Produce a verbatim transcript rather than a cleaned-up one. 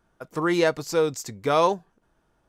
three episodes to go.